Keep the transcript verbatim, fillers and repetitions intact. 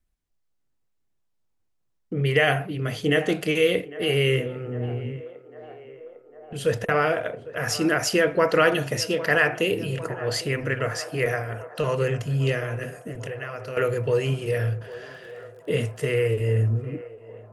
Mirá, imagínate que eh, yo estaba haciendo, hacía cuatro años que hacía karate y como siempre lo hacía todo el día, entrenaba todo lo que podía. Este,